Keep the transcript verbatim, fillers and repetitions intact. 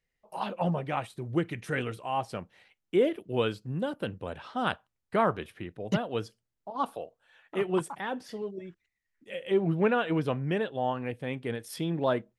Oh, oh my gosh, the Wicked trailer's awesome. It was nothing but hot garbage, people. That was awful. It was absolutely. It was went on. It was a minute long, I think, and it seemed like